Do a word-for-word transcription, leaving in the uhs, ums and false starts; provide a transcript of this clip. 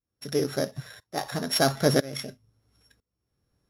to do for that kind of self-preservation.